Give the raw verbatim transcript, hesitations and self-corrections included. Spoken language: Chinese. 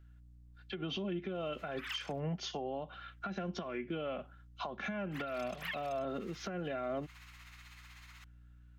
就比如说一个哎穷矬，他想找一个好看的呃善良